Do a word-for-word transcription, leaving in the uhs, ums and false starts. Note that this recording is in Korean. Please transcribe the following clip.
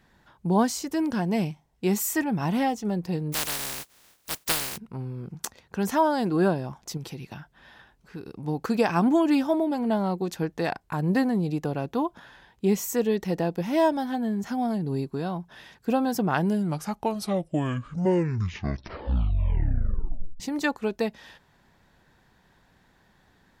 무엇이든 간에 예스를 말해야지만 된다는 어떤 음, 그런 상황에 놓여요. 짐 캐리가. 그 뭐 그게 아무리 허무맹랑하고 절대 안 되는 일이더라도 예스를 대답을 해야만 하는 상황에 놓이고요. 그러면서 많은 막 사건 사고에 휘말리죠. 심지어 그럴 때